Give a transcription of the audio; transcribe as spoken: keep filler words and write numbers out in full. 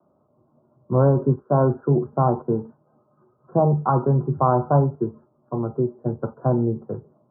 Moog is so short-sighted, can identify faces from a distance of ten meters.